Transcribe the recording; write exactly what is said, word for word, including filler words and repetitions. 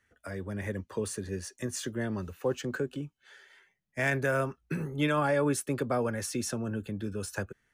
I went ahead and posted his Instagram on the fortune cookie. And, um, you know, I always think about when I see someone who can do those type of